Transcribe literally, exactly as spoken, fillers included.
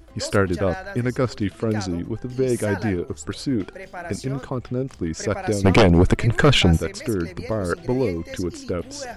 He started up in a gusty frenzy with a vague idea of pursuit, and incontinently sat down again with a concussion that stirred the bar below to its depths.